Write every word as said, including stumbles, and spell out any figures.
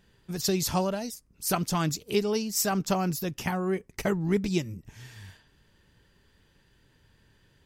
overseas holidays, sometimes Italy, sometimes the Car- Caribbean.